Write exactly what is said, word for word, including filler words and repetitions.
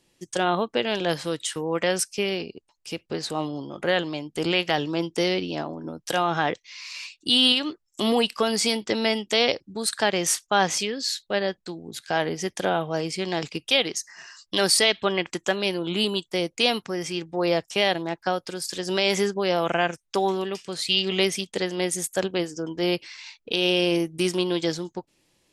de trabajo, pero en las ocho horas que, que pues a uno realmente legalmente debería uno trabajar y muy conscientemente buscar espacios para tú buscar ese trabajo adicional que quieres. No sé, ponerte también un límite de tiempo, decir, voy a quedarme acá otros tres meses, voy a ahorrar todo lo posible, si tres meses tal vez donde eh, disminuyas un poco